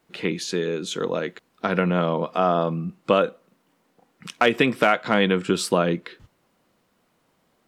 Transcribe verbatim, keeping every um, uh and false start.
case is, or like, I don't know. Um, but I think that kind of just like